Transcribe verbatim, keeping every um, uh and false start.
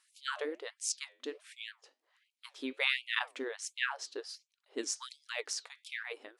fluttered and skipped in front, and he ran after as fast as his little legs could carry him.